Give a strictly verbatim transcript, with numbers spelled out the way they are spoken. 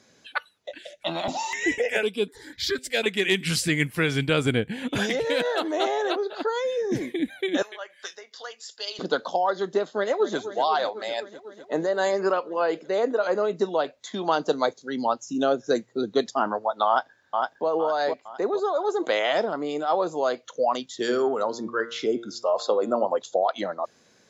And then, gotta get shit's got to get interesting in prison, doesn't it? Like, yeah, man, it was crazy. And like they played spades, but their cards are different. It was just wild, man. And then I ended up like they ended up. I only did like two months out of my three months. You know, it's like it was a good time or whatnot. But like it was, it wasn't bad. I mean, I was like twenty-two and I was in great shape and stuff. So like no one like fought you or nothing.